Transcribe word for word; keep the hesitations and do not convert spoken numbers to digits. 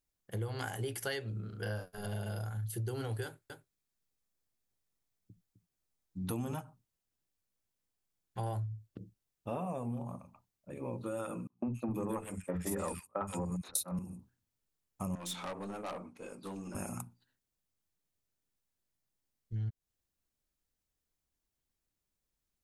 اللي هم عليك طيب آه، في الدومينو كده. دومنا. اه. اه م... ايوه ب... ممكن بروح الكافيه او قهوة مثلا، انا واصحابي نلعب دومنا يعني. مم.